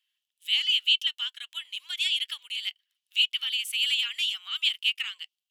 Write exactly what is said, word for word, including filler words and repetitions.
வேலையை வீட்டுல பாக்குறப்போ நிம்மதியா இருக்க முடியல. வீட்டு வேலையை செய்யலையான்னு என் மாமியார் கேக்குறாங்க.